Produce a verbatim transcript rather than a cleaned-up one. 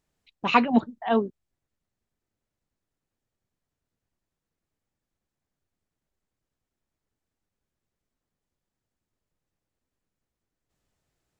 فحاجه مخيفه قوي.